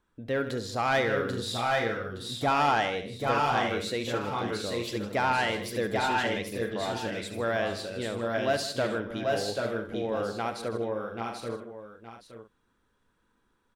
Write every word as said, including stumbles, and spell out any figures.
their desires, desires guide, guide their conversation their with conversation themselves, guides their decision-making process, whereas, you know, whereas, less stubborn people, less stubborn people or not stubborn, or not stubborn, or not stubborn,